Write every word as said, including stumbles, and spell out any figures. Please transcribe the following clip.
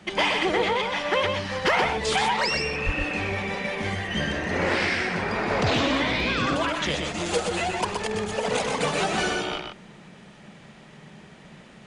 Watch it!